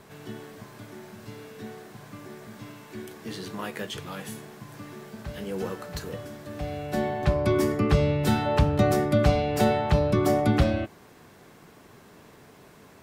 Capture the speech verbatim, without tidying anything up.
This is my gadget life, and you're welcome to it.